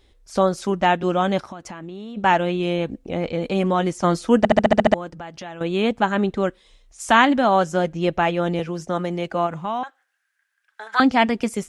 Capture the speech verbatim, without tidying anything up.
سانسور در دوران خاتمی برای اعمال سانسور در مواد و جراید و همینطور سلب آزادی بیان روزنامه نگارها عنوان کرده که سیستم